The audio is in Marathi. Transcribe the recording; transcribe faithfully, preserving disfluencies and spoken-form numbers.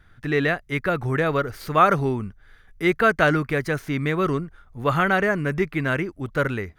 असलेल्या एका घोड्यावर स्वार होऊन एका तालुक्याच्या सीमेवरून वहाणाऱ्या नदीकिनारी उतरले.